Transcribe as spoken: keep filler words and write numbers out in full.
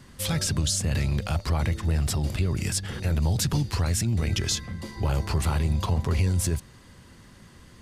flexible setting up product rental periods, and multiple pricing ranges, while providing comprehensive